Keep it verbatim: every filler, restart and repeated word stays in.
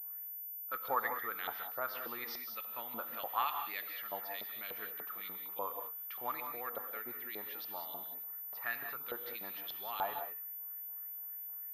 According to a NASA press release, the foam that fell off the external tank measured between, quote, twenty-four to thirty-three inches long, ten to thirteen inches wide,